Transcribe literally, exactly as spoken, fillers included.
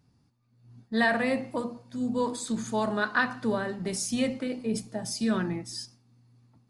La red obtuvo su forma actual de siete estaciones.